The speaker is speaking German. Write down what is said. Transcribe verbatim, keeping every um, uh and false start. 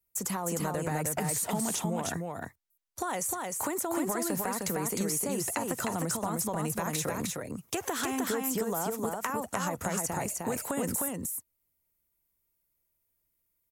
Italia leather bags, and so much more. Plus, Plus, Quince only Quince works only with works factories that use safe, safe ethical, ethical, and responsible, responsible manufacturing. manufacturing. Get the high-end goods you love without the high price tag with Quince.